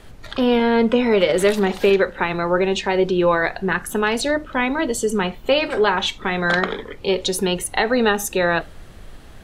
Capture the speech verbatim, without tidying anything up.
And there it is. There's my favorite primer. We're going to try the Dior Maximizer Primer. This is my favorite lash primer. It just makes every mascara